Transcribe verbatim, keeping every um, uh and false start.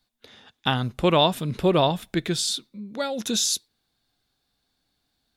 and put off and put off because, well, to